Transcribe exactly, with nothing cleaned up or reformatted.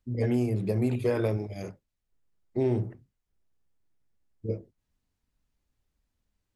جميل جميل فعلا. امم